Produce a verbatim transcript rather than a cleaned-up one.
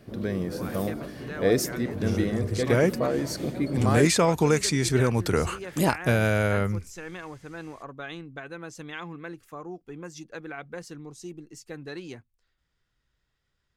Muito bem isso. Então, é esse type de ambiente que a gente faz com que de meeste collectie is weer helemaal terug. Ja. Uh,